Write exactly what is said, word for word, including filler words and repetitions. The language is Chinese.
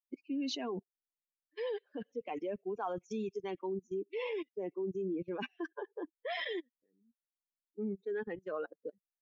Q Q 炫舞，就感觉古早的记忆正在攻击，在攻击你是吧？嗯，真的很久了，对。